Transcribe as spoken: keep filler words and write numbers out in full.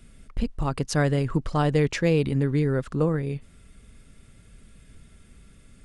Pickpockets are they who ply their trade in the rear of glory.